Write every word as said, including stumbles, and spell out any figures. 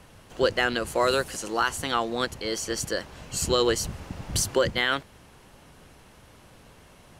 split down no farther, because the last thing I want is this to slowly split down.